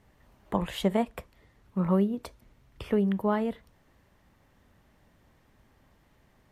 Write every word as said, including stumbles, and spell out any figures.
Bolsiefic, Rhwyd, Llwyngwair.